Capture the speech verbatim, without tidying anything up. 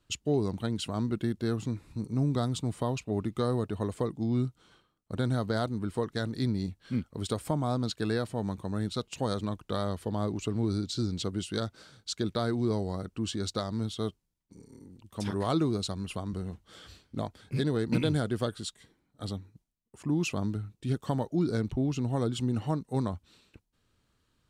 sproget omkring svampe, det, det er jo sådan, nogle gange sådan nogle fagsprog, det gør jo, at det holder folk ude, og den her verden vil folk gerne ind i. Mm. Og hvis der er for meget, man skal lære, for at man kommer ind, så tror jeg nok, der er for meget utålmodighed i tiden. Så hvis jeg skælder dig ud over, at du siger stamme, så kommer tak. Du aldrig ud af samme svampe. Nå, anyway, men den her, det er faktisk, altså, fluesvampe, de her kommer ud af en pose, nu holder jeg ligesom min hånd under